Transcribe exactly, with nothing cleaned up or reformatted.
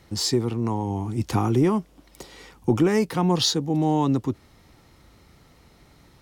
severno Italijo, oglej, kamor se bomo napotili.